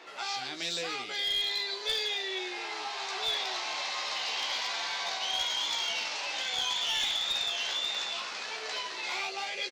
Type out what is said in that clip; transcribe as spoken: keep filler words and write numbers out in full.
Sammy Lee. Sammy Lee.